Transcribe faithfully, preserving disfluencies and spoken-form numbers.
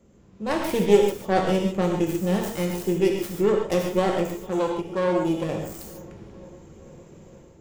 Most tributes pour in from business and civic groups as well as political leaders.